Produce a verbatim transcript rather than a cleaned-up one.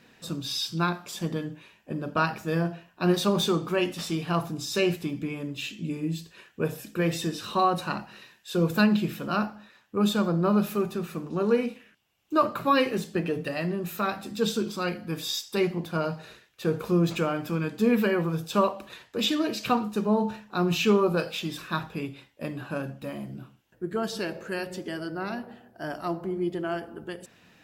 Some snacks hidden in the back there. And it's also great to see health and safety being used with Grace's hard hat. So thank you for that. We also have another photo from Lily. Not quite as big a den. In fact, it just looks like they've stapled her to a clothes dryer and thrown a duvet over the top. But she looks comfortable. I'm sure that she's happy in her den. We're going to say a prayer together now. Uh, I'll be reading out the bits.